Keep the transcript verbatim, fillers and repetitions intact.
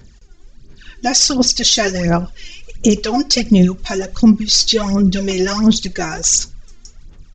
La source de chaleur est entretenue par la combustion de mélange de gaz.